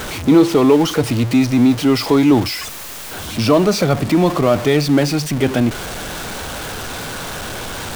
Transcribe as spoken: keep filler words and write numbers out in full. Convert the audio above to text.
είναι ο θεολόγος καθηγητής Δημήτριος Χοηλούς. Ζώντας, αγαπητοί μου ακροατές, μέσα στην κατανοητική